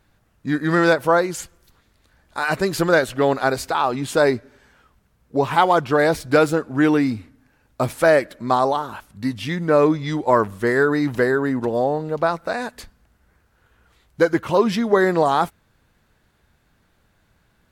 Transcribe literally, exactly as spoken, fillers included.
You, you remember that phrase? I think some of that's going out of style. You say, well, how I dress doesn't really affect my life. Did you know you are very, very wrong about that? That the clothes you wear in life